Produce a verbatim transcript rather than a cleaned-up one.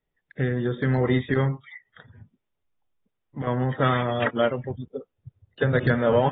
Eh, yo soy Mauricio. Vamos a hablar un poquito. ¿Qué onda? ¿Qué onda? Vamos